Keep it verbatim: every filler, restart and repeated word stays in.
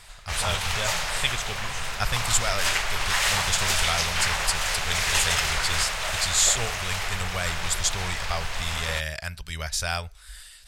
So yeah, I think it's good news. I think as well, it, the, the, one of the stories that I wanted to, to bring to the table, which is which is sort of linked in a way, was the story about the uh, N W S L.